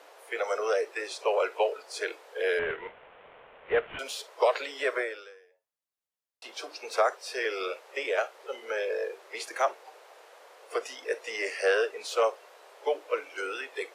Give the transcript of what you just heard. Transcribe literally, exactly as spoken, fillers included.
finder man ud af, at det står alvorligt til. Øh, jeg synes godt lige, jeg vil sige tusind tak til D R, som øh, viste kampen, fordi at de havde en så god og lødig dækning